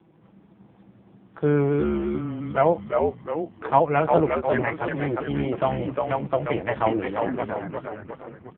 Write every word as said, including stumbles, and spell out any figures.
คือแล้วแล้วแล้วเขาแล้วสรุปยังไงครับที่ที่ต้องต้องต้องเปลี่ยนให้เขาหรือเรา